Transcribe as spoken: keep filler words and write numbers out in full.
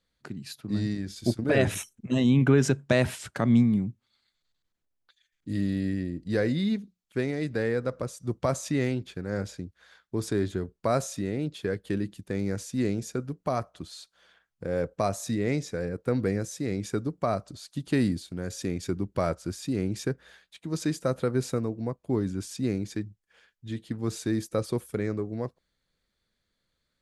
Cristo, né? Isso, isso o mesmo. Path, né? Em inglês é path, caminho. E, e aí vem a ideia da, do paciente, né? Assim, ou seja, o paciente é aquele que tem a ciência do pathos. É, paciência é também a ciência do pathos. O que, que é isso, né? Ciência do pathos é ciência de que você está atravessando alguma coisa, ciência de que você está sofrendo alguma